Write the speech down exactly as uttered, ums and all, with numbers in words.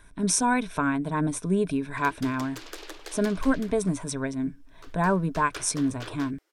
I'm sorry to find that I must leave you for half an hour. Some important business has arisen, but I will be back as soon as I can.